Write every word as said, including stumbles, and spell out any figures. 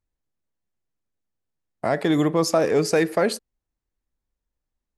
Ah, aquele grupo eu saí, eu saí faz.